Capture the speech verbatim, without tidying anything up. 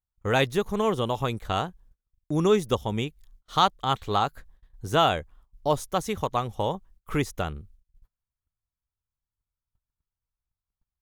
ৰাজ্যখনৰ জনসংখ্যা ঊনৈশ দশমিক সাত আঠ লাখ, যাৰ অষ্টাশী শতাংশ খ্ৰীষ্টান।